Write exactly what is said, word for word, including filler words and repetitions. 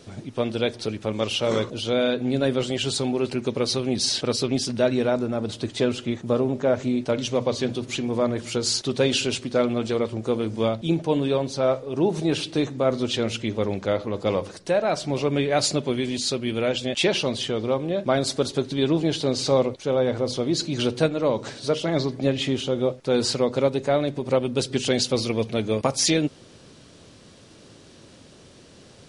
i pan dyrektor, i pan marszałek, że nie najważniejsze są mury, tylko pracownicy. Pracownicy dali radę nawet w tych ciężkich warunkach i ta liczba pacjentów przyjmowanych przez tutejszy szpitalny oddział ratunkowych była imponująca również w tych bardzo ciężkich warunkach lokalowych. Teraz możemy jasno powiedzieć sobie wyraźnie, ciesząc się ogromnie, mając w perspektywie również ten S O R w Przelejach Racławickich, że ten rok, zaczynając od dnia dzisiejszego, to jest rok radykalnej poprawy bezpieczeństwa zdrowotnego pacjentów.